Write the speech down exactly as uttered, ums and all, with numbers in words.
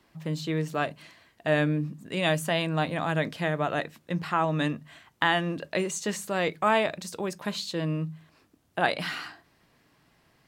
And she was like, um, you know, saying like, you know, I don't care about like empowerment. And it's just like, I just always question, like,